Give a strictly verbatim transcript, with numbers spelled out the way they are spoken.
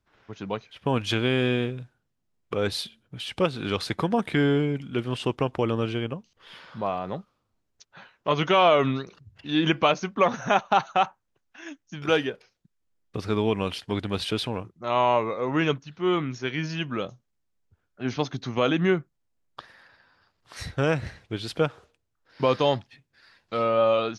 Moitié de braque. Je sais pas, on dirait. Bah, je je sais pas, c'est- genre, c'est commun que l'avion soit plein pour aller en Algérie, non? Bah non. En tout cas, euh, il est pas assez plein. Petite blague. Pas très drôle, là, tu te moques de ma situation, là. Non, bah, oui, un petit peu, mais c'est risible. Et je pense que tout va aller mieux. Ouais, bah, j'espère. Bah attends. Euh,